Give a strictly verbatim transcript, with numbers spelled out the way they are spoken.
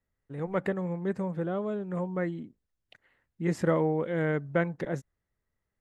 اللي هم كانوا مهمتهم في الاول ان هم ي- يسرقوا آه، بنك